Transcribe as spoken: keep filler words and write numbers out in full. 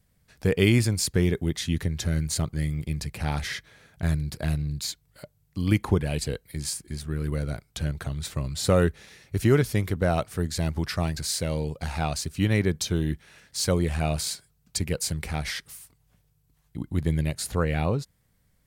The ease and speed at which you can turn something into cash and and liquidate it is is really where that term comes from. So if you were to think about, for example, trying to sell a house, if you needed to sell your house to get some cash f- within the next three hours,